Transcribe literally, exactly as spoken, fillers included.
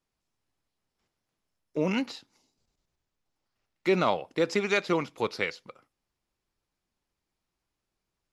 Und genau, der Zivilisationsprozess.